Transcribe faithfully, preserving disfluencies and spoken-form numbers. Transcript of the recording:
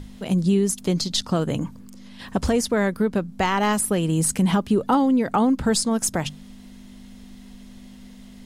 and used vintage clothing. A place where a group of badass ladies can help you own your own personal expression.